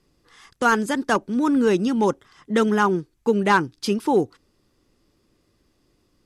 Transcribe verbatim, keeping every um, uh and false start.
Toàn dân tộc muôn người như một, đồng lòng cùng Đảng, Chính phủ